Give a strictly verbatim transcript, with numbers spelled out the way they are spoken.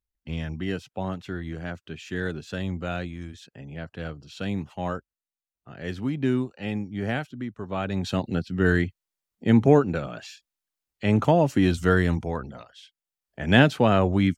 and be a sponsor, you have to share the same values and you have to have the same heart uh, as we do. And you have to be providing something that's very important to us. And coffee is very important to us. And that's why we've